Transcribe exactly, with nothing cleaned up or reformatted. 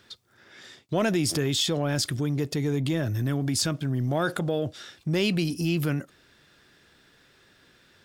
One of these days, she'll ask if we can get together again, and it will be something remarkable, maybe even